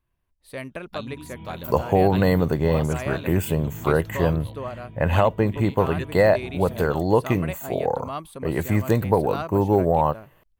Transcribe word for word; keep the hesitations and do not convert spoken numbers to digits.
The whole name of the game is reducing friction and helping people to get what they're looking for. If you think about what Google wants,